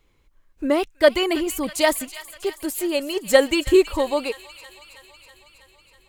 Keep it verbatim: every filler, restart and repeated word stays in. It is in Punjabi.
ਮੈਂ ਕਦੇ ਨਹੀਂ ਸੋਚਿਆ ਸੀ ਕੀ ਤੁਸੀਂ ਇੰਨੀ ਜਲਦੀ ਠੀਕ ਹੋਵੋਗੇ।